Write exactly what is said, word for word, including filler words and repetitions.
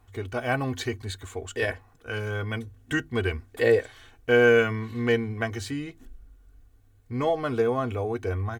Der er nogle tekniske forskelle, ja. øh, men dyt med dem. Ja, ja. Øh, men man kan sige, når man laver en lov i Danmark,